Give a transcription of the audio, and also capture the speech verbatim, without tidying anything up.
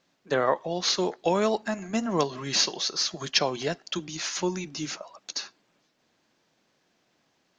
There are also oil and mineral resources which are yet to be fully developed.